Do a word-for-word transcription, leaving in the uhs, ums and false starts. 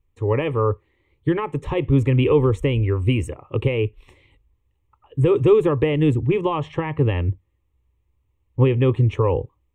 or whatever, you're not the type who's going to be overstaying your visa, okay? Th- those are bad news. We've lost track of them. We have no control.